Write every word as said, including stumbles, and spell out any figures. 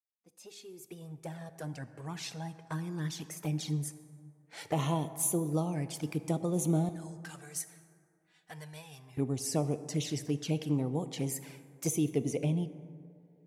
The tissues being dabbed under brush-like eyelash extensions. The hats so large they could double as manhole covers. And the men who were surreptitiously checking their watches to see if there was any